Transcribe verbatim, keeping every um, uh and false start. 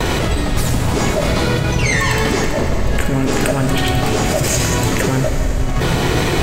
Come on, come on. Come on.